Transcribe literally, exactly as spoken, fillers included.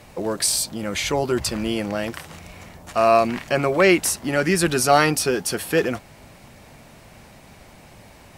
It works, you know, shoulder to knee in length. Um, and the weight, you know, these are designed to, to fit in